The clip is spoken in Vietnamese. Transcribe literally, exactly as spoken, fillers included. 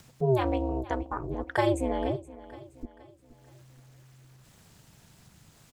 Nhà mình tầm khoảng một cây gì đấy.